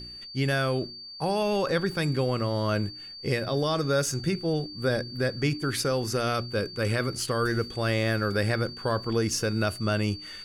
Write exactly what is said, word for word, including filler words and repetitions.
you know, all everything going on, and a lot of us and people that, that beat themselves up that they haven't started a plan or they haven't properly set enough money